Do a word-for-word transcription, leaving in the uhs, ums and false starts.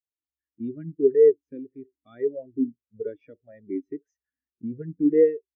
Even today itself, if I want to brush up my basics, even today